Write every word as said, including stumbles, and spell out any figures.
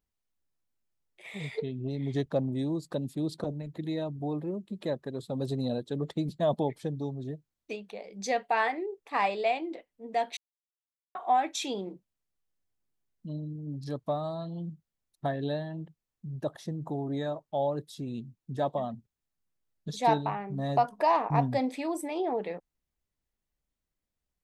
Okay, ये मुझे confuse confuse करने के लिए आप बोल रहे हो कि क्या कर रहे हो, समझ नहीं आ रहा। चलो ठीक है, आप ऑप्शन दो मुझे। ठीक है, जापान, थाईलैंड, दक्षिण और चीन। हम्म, जापान, थाईलैंड, दक्षिण कोरिया और चीन। जापान। स्टिल जापान मैं। पक्का? आप हम्म। कंफ्यूज नहीं हो रहे हो?